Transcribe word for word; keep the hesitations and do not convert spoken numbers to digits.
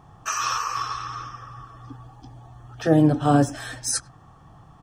During the pause,